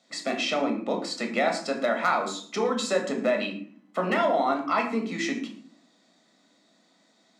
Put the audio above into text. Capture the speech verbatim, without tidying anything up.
spent showing books to guests at their house, George said to Betty, "From now on, I think you should..."